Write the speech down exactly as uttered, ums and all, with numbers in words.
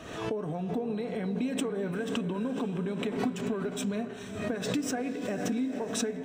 और हांगकांग ने एमडीएच और एवरेस्ट दोनों कंपनियों के कुछ प्रोडक्ट्स में पेस्टिसाइड एथिलीन ऑक्साइड